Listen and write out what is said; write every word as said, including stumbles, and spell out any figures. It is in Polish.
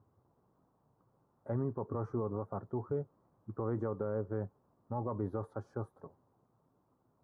Emil poprosił o dwa fartuchy i powiedział do Ewy: — Mogłabyś zostać siostrą.